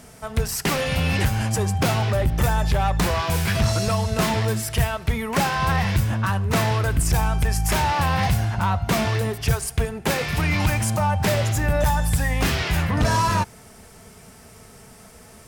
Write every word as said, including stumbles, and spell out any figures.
On the screen says don't make plans, you're broke. No, no, this can't be right. I know the time is tight. I've only just been paid three weeks, five days till I'm seen right.